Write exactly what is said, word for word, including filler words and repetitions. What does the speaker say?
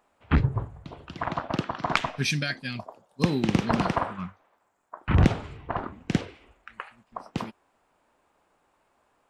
Pushing back down. Whoa, wait a minute. Hold on.